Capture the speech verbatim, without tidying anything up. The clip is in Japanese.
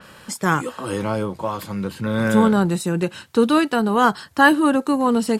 した。いや、偉いお母さんですね。そうなんですよ。で、届いたのは台風ろく号の接